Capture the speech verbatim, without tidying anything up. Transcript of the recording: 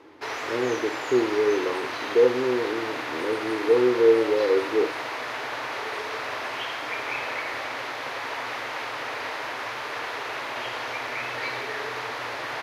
That won't get too very long. Definitely make me very, very, very good.